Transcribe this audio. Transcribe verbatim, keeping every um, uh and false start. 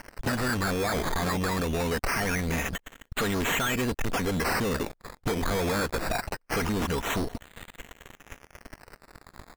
Never in my life had I known a more retiring man, for he recited a pitch of imbecility, being well aware of the fact, for he was no fool.